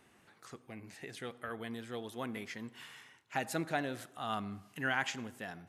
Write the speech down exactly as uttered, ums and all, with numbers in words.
when Israel, or when Israel was one nation, had some kind of um, interaction with them.